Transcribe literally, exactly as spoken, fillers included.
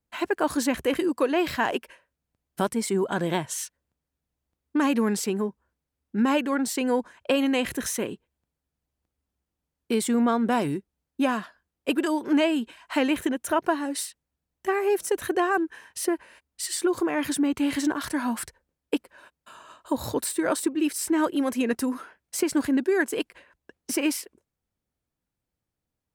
Heb ik al gezegd tegen uw collega, ik... Wat is uw adres? Meidoornsingel. Meidoornsingel eenennegentig C. Is uw man bij u? Ja, ik bedoel, nee, hij ligt in het trappenhuis. Daar heeft ze het gedaan. Ze, ze sloeg hem ergens mee tegen zijn achterhoofd. Ik... Oh God, stuur alstublieft snel iemand hier naartoe. Ze is nog in de buurt. Ik... Ze is...